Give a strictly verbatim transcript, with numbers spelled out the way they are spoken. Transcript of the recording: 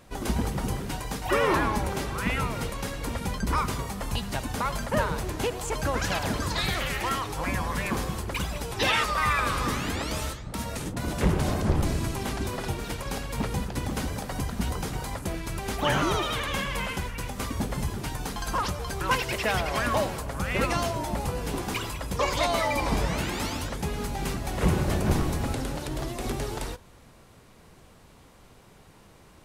It's about time. It's a go time. Oh, here we go! Oh, oh.